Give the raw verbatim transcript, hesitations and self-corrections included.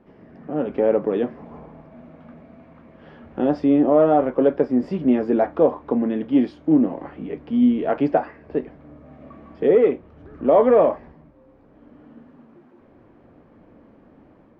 Ah, le quedará por allá. Ah, sí, ahora recolectas insignias de la C O G como en el Gears uno. Y aquí, aquí está. Sí, sí, logro.